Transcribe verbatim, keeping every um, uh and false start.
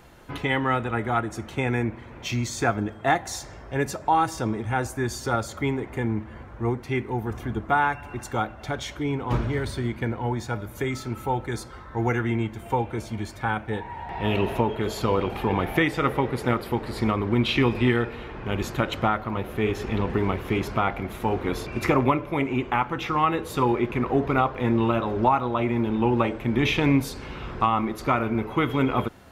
camera that I got. It's a Canon G seven X, and it's awesome. It has this uh, screen that can rotate over through the back. It's got touchscreen on here, so you can always have the face in focus, or whatever you need to focus, you just tap it and it'll focus. So it'll throw my face out of focus. Now it's focusing on the windshield here, and I just touch back on my face and it'll bring my face back in focus. It's got a one point eight aperture on it, so it can open up and let a lot of light in in low light conditions. Um, it's got an equivalent of a